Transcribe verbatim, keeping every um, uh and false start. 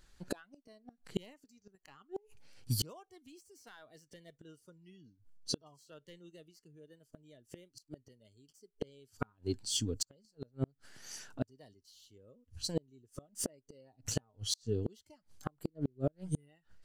nogle gange i Danmark. Ja, fordi den er gammel, ikke? Jo, det viste sig jo. Altså, den er blevet fornyet. Så, så den udgave, vi skal høre, den er fra nioghalvfems, men den er helt tilbage fra nitten syvogtres eller sådan noget. Og det, der er lidt sjovt, sådan en lille fun fact, det er, at Claus Ryskjær, ham kender vi godt, ikke? Ja.